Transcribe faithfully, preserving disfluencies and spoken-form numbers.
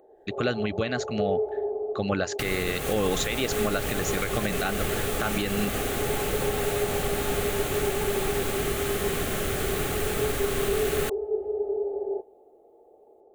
películas muy buenas como, como las que, o, o series como las que les estoy recomendando. También